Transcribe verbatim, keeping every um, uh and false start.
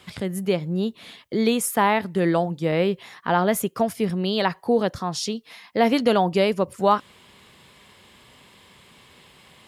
mercredi dernier, les serres de Longueuil. Alors là, c'est confirmé, la Cour a tranché. La ville de Longueuil va pouvoir